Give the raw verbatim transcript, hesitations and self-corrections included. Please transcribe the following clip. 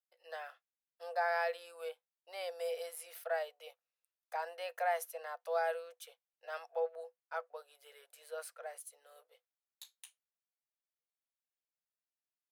na ngagharị iwe na-eme ezi Fraịde ka Ndị Kraịst na-atụgharị uche na mkpọgbu a kpọgidere Jizọs Kraịst n'obe.